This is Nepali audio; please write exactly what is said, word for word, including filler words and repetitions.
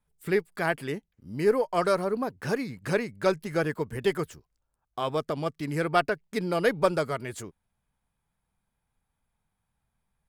फ्लिपकार्टले मेरो अर्डरहरूमा घरिघरि गल्ती गरेको भेटेको छु। अब त म तिनीहरूबाट किन्न नै बन्द गर्नेछु।